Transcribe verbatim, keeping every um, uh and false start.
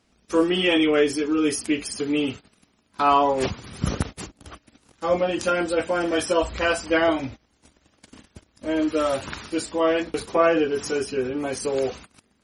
for me anyways, it really speaks to me how, how many times I find myself cast down and, uh, disquiet, disquieted, it says here, in my soul.